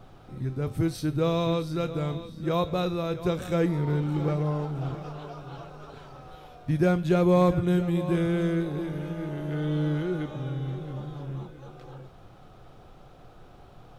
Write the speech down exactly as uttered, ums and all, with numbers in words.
یه دفعه صدا زدم یا بضعت خیر الورا، دیدم جواب نمیده.